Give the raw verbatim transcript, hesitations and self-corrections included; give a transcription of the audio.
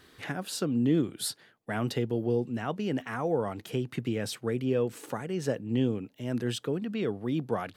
We have some news. Roundtable will now be an hour on K P B S Radio, Fridays at noon, and there's going to be a rebroadcast